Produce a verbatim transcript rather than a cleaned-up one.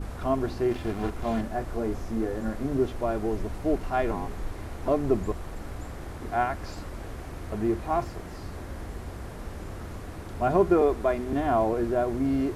conversation we're calling Ecclesia in our English Bible is the full title of the book, Acts of the Apostles. My hope, though, by now is that we